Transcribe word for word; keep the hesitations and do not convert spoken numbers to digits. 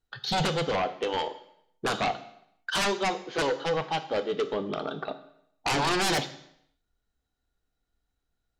聞いたことはあっても、なんか、顔が、そう、顔がパッとは出てこんな、なんか。あ、名前だ。